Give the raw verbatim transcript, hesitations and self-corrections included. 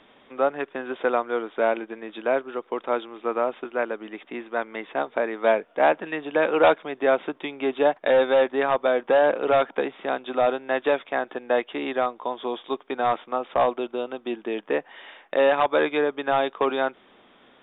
Hepinizi selamlıyoruz değerli dinleyiciler. Bir röportajımızla daha sizlerle birlikteyiz. Ben Meysem Feriver. Değerli dinleyiciler, Irak medyası dün gece e, verdiği haberde Irak'ta isyancıların Necef kentindeki İran konsolosluk binasına saldırdığını bildirdi. E, habere göre binayı koruyan